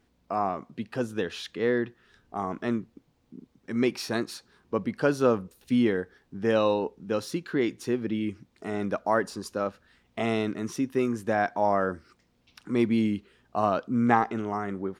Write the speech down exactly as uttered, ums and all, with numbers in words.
uh, because they're scared, um, and it makes sense. But because of fear, they'll they'll see creativity and the arts and stuff, and and see things that are maybe uh, not in line with